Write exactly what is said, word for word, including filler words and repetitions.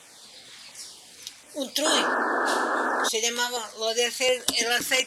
un trull. Se llamaba lo de hacer el aceite.